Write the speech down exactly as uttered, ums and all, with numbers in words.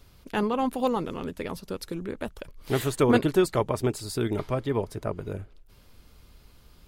ändra de förhållandena lite grann så tror jag att det skulle bli bättre. Jag förstår Men, kulturskapare som inte är så sugna på att ge bort sitt arbete?